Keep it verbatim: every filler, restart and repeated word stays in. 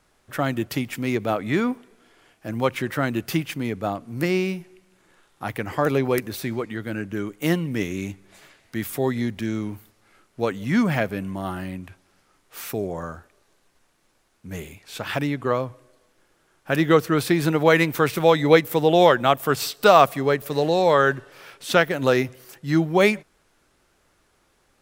trying to teach me about you and what you're trying to teach me about me. I can hardly wait to see what you're going to do in me before you do what you have in mind for me. So how do you grow? How do you go through a season of waiting? First of all, you wait for the Lord, not for stuff. You wait for the Lord. Secondly, you wait